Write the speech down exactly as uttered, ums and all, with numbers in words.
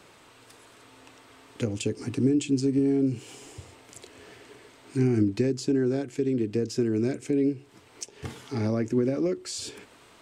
Double check my dimensions again. Now I'm dead center of that fitting to dead center in that fitting. I like the way that looks.